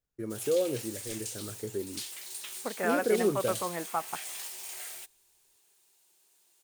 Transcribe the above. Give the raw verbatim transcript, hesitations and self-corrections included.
afirmaciones y la gente está más que feliz. Porque Una ahora tienen pregunta. foto con el Papa.